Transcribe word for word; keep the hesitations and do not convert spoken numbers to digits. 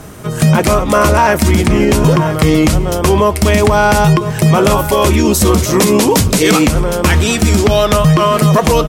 I got my life renewed. Hey, my love for you so true. Hey, I give you honor, honor.